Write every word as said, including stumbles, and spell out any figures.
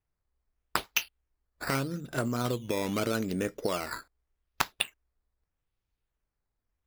An amaro bongo ma rangine kwar.